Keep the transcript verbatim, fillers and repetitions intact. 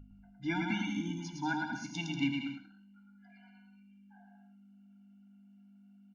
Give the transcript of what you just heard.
Beauty eats but skinny dip.